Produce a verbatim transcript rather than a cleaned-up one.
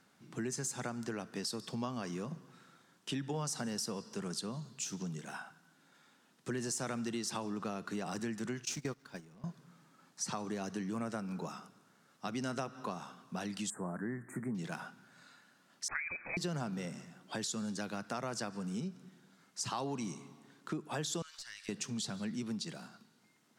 블레셋 사람들 앞에서 도망하여 길보아 산에서 엎드러져 죽으니라. 블레셋 사람들이 사울과 그의 아들들을 추격하여 사울의 아들 요나단과 아비나답과 말기수아를 죽이니라. 회전함에 활 쏘는 자가 따라잡으니 사울이 그 활 쏘는 자에게 중상을 입은지라.